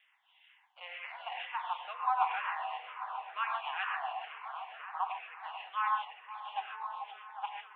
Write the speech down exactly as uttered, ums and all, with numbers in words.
هلا احنا هندور على لايك على الرقم الصناعي